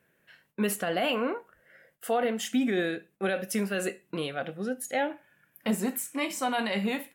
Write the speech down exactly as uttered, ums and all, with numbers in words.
Mister Lang vor dem Spiegel, oder beziehungsweise, nee, warte, wo sitzt er? Er sitzt nicht, sondern er hilft